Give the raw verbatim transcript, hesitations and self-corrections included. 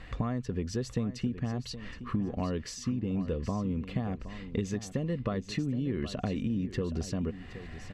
Compliance of existing T PAPs who are exceeding the volume cap is extended by two years, that is till December.